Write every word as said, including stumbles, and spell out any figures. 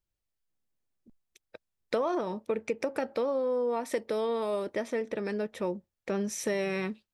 Todo, porque toca todo, hace todo, te hace el tremendo show. Entonces,